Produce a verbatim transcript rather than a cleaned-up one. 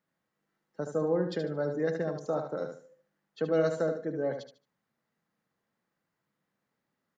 تصور چنین وضعیتی هم سخت است، چه برسد که در